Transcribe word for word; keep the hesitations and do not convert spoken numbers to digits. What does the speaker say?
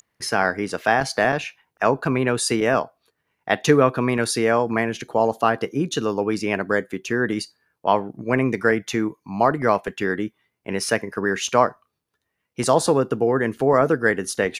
sire. He's a fast dash, El Camino C L. At two, El Camino C L managed to qualify to each of the Louisiana-bred futurities while winning the Grade two Mardi Gras futurity in his second career start. He's also lit the board in four other graded stakes